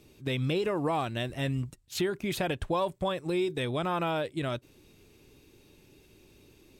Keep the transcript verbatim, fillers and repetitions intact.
they made a run, and, and Syracuse had a twelve-point lead. They went on a, you know,